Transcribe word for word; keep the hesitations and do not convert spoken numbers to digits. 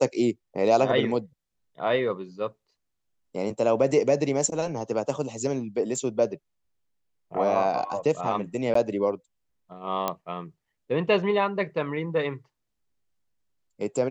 خطتك ايه، هي ليها علاقه ايوه، بالمده. ايوه بالظبط. يعني انت لو بادئ بدري مثلا هتبقى تاخد الحزام الب- الاسود بدري، اه اه وهتفهم فهمت. الدنيا بدري برضه. اه فهمت. طب انت يا زميلي عندك تمرين ده امتى؟ التمرين